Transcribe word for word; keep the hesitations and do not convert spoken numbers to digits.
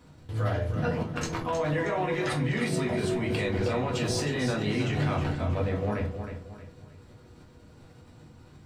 Friday. Okay. Oh, and you're going to want to get some beauty sleep this weekend because I want you to sit in on the agent conference on Monday morning.